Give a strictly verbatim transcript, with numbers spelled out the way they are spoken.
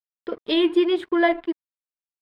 তো এই জিনিসগুলা কি